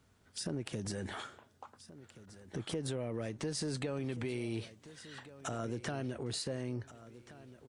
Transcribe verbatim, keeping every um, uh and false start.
Send the kids in. The kids are all right. This is going to be uh, the time that we're saying